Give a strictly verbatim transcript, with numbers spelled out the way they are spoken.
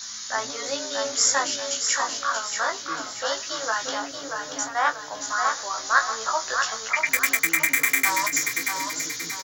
By using names such as Chong Herman, A P Raja, Snap, or Maya Muhammad, we hope to check